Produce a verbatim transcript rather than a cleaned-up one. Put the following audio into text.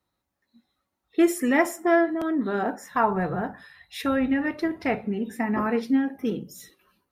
His less well-known works, however, show innovative techniques and original themes.